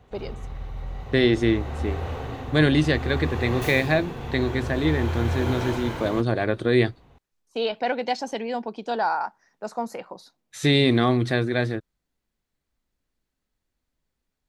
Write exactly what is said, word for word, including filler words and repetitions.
experiencia. Sí, sí, sí. Bueno, Licia, creo que te tengo que dejar, tengo que salir, entonces no sé si podemos hablar otro día. Sí, espero que te haya servido un poquito la, los consejos. Sí, no, muchas gracias.